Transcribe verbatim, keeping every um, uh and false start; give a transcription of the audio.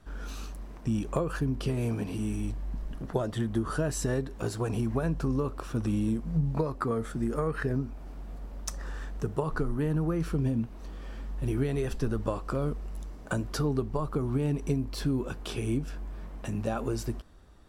the Orchim came and he wanted to do chesed, as when he went to look for the Bakar, for the Orchim, the Bakar ran away from him, and he ran after the Bakar until the Bakar ran into a cave, and that was the